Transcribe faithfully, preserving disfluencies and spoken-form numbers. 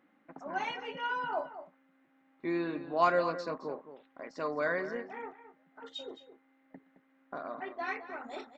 Away we go! Dude, water looks so cool. Alright, so where is it? Oh shoot. Uh oh. I died from it.